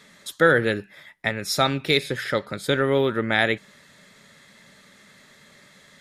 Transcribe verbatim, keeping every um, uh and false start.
spirited, and in some cases show considerable dramatic